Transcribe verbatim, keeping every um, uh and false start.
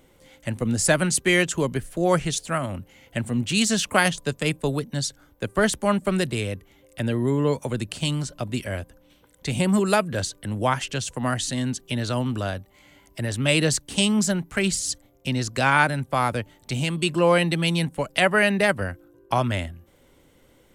and from the seven spirits who are before his throne, and from Jesus Christ, the faithful witness, the firstborn from the dead, and the ruler over the kings of the earth. To him who loved us and washed us from our sins in his own blood, and has made us kings and priests in his God and Father, to him be glory and dominion forever and ever. Amen.